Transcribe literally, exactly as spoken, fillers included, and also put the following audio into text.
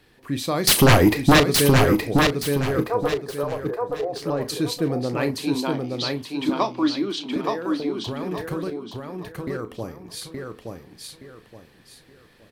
Precise flight, Nimitz flight, Nimitz flight, flight system in the nineteen nineties to help reduce to help reduce ground ground airplanes, airplanes, airplanes.